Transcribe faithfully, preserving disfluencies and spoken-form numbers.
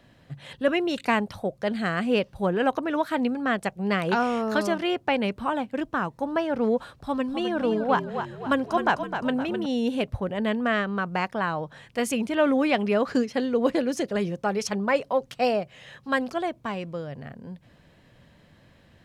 แล้วไม่มีการถกกันหาเหตุผลแล้วเราก็ไม่รู้ว่าคันนี้มันมาจากไหน เอ เขาจะรีบไปไหนเพราะอะไรหรือเปล่าก็ไม่รู้พอมันพอไม่มันไม่รู้อ่ะรู้อ่ะมันก็มันแบบก็แบบมันไม่มันมีเหตุผลอันนั้นมามาแบ็กเรา แต่สิ่งที่เรารู้อย่างเดียวคือฉันรู้ว่าฉันรู้สึกอะไรอยู่ตอนนี้ฉันไม่โอเค มันก็เลยไปเบอร์นั้น